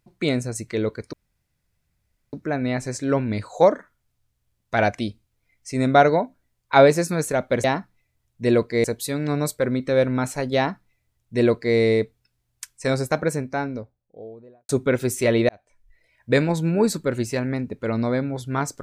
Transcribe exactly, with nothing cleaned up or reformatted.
piensas y que lo que tú, tú planeas es lo mejor para ti. Sin embargo, a veces nuestra percepción de lo que es percepción no nos permite ver más allá de lo que se nos está presentando o de la superficialidad. Vemos muy superficialmente, pero no vemos más